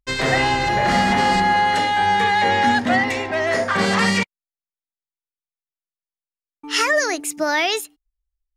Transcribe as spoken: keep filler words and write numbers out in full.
Hello, explorers!